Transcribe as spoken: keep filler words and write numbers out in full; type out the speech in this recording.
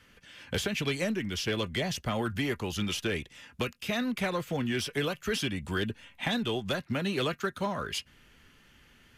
essentially ending the sale of gas-powered vehicles in the state. But can California's electricity grid handle that many electric cars?